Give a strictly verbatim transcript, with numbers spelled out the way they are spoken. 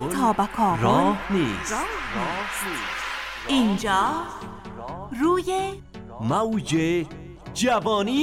طابق راه نیست. اینجا روی موج جوانی